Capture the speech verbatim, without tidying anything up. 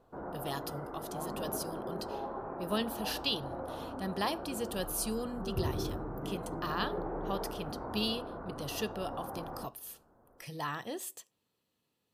Bewertung auf die Situation und wir wollen verstehen, dann bleibt die Situation die gleiche. Kind A haut Kind B mit der Schippe auf den Kopf. Klar ist,